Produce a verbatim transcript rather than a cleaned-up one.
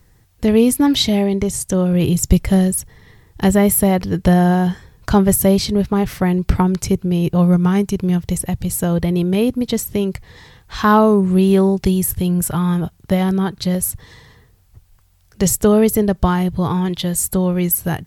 The reason I'm sharing this story is because, as I said, the conversation with my friend prompted me or reminded me of this episode, and it made me just think how real these things are. They are not just, the stories in the Bible aren't just stories that